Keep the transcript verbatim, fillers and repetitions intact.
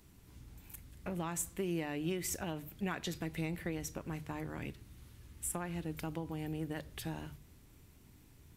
I lost the uh, use of not just my pancreas, but my thyroid. So I had a double whammy that uh,